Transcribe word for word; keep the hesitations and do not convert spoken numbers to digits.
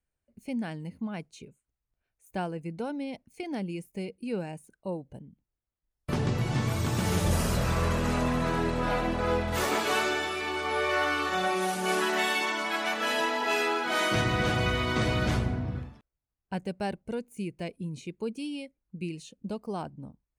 фінальних матчів. Стали відомі фіналісти ю ес Open. А тепер про ці та інші події більш докладно.